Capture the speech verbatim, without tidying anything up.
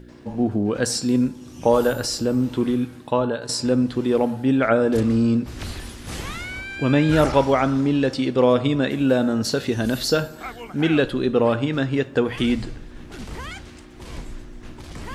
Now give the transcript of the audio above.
ربه أسلم قال أسلمت, لل قال أسلمت لرب العالمين. ومن يرغب عن ملة إبراهيم إلا من سفه نفسه. ملة إبراهيم هي التوحيد.